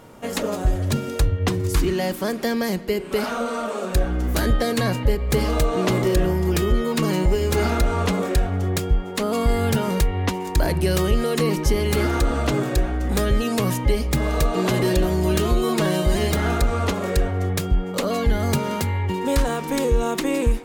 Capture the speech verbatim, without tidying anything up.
Sweet like Fanta, my pepe. Fanta na pepe. No de lungu lungu, my way. Oh no, bad girl, we know they chele. Money must stay. No de lungu lungu, my way. Oh no, me la be, la be.